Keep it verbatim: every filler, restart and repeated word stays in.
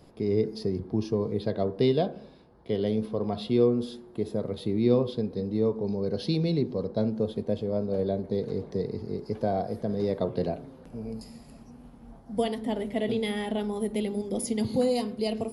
que se dispuso esa cautela, que la información que se recibió se entendió como verosímil y por tanto se está llevando adelante este, esta, esta medida cautelar. Buenas tardes, Carolina Ramos de Telemundo. Si nos puede ampliar, por